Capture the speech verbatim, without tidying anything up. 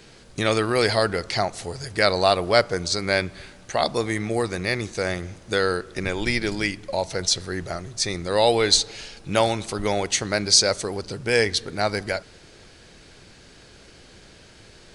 you know, they're really hard to account for. They've got a lot of weapons, and then probably more than anything, they're an elite, elite offensive rebounding team. They're always known for going with tremendous effort with their bigs, but now they've got